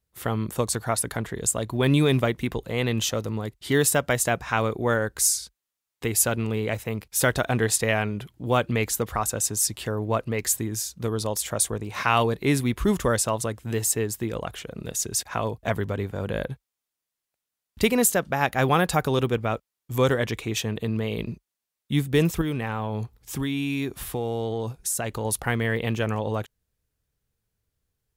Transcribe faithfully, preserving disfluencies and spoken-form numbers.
from folks across the country is like when you invite people in and show them like, here's step by step how it works, they suddenly, I think, start to understand what makes the processes secure, what makes these the results trustworthy, how it is we prove to ourselves like this is the election, this is how everybody voted. Taking a step back, I want to talk a little bit about voter education in Maine. You've been through now three full cycles, primary and general election.